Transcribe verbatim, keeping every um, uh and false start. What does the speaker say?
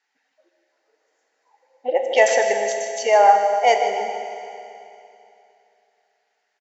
Редкие особенности тела. Эдми.